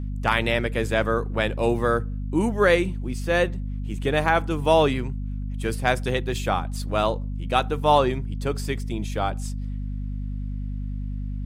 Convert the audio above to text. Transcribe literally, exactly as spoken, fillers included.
dynamic as ever, went over. Oubre, we said he's going to have the volume, it just has to hit the shots. Well, he got the volume, he took sixteen shots.